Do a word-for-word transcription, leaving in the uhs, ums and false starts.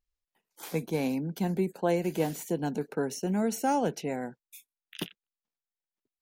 The game can be played against another person or solitaire.